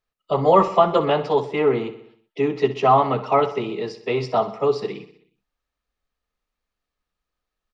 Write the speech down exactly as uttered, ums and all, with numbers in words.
A more fundamental theory, due to John McCarthy, is based on prosody.